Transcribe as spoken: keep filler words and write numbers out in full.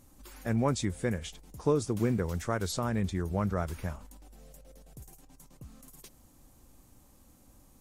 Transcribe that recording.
And once you've finished, close the window and try to sign into your OneDrive account.